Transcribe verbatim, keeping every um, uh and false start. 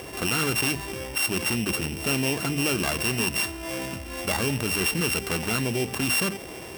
Polarity, switching between thermal and low light image. The home position is a programmable preset